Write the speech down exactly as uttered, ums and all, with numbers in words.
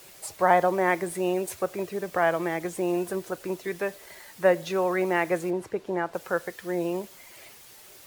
It's bridal magazines, flipping through the bridal magazines and flipping through the, the jewelry magazines, picking out the perfect ring.